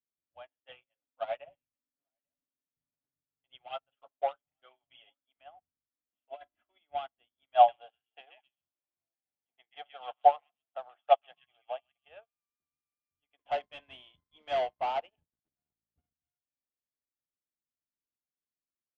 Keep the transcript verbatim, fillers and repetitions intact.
Wednesday and Friday, and you want this report to go via email, select who you want to email this to. You can give the report whatever subject you would like to give. You can type in the email body.